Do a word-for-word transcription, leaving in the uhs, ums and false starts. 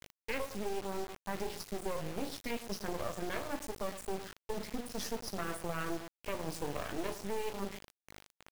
Deswegen halte ich es für sehr wichtig, sich damit auseinanderzusetzen und Hitzeschutzmaßnahmen kennenzulernen. Deswegen